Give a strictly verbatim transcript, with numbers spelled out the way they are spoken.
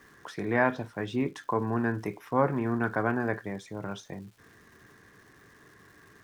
Auxiliars afegits com un antic forn i una cabana de creació recent.